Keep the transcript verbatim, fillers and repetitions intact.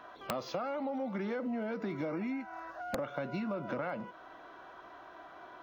По самому гребню этой горы проходила грань.